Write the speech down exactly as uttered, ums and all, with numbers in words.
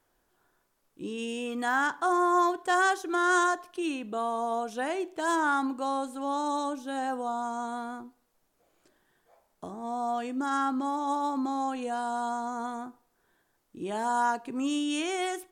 I na ołtarz Matki Bożej tam go złożyła. Oj, mamo moja, jak mi jest